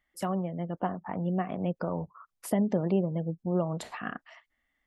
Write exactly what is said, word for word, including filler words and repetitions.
教你的那个办法，你买那个三得利的那个乌龙茶，